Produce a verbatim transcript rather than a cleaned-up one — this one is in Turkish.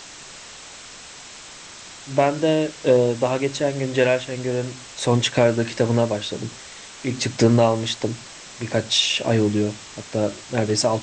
Ben de e, daha geçen gün Celal Şengör'ün son çıkardığı kitabına başladım. İlk çıktığında almıştım. Birkaç ay oluyor. Hatta neredeyse